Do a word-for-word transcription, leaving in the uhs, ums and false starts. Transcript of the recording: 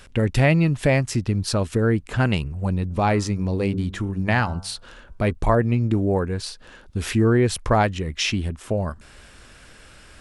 D'Artagnan fancied himself very cunning when advising Milady to renounce, by pardoning De Wardes, the furious project she had formed.